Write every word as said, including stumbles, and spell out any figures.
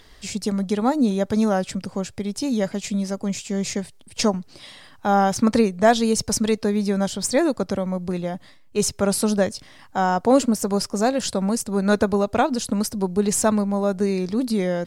еще тему Германии. Я поняла, о чем ты хочешь перейти. Я хочу не закончить ее еще в, в чем. А, смотри, даже если посмотреть то видео наше в среду, в котором мы были, если порассуждать, а, помнишь, мы с тобой сказали, что мы с тобой, но это было правда, что мы с тобой были самые молодые люди